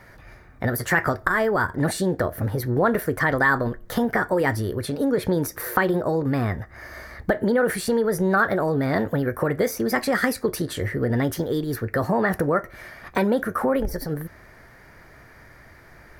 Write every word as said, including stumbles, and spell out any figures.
And it was a track called Aiwa no Shinto from his wonderfully titled album Kenka Oyaji, which in English means fighting old man. But Minoru Fushimi was not an old man when he recorded this. He was actually a high school teacher who in the nineteen eighties would go home after work and make recordings of some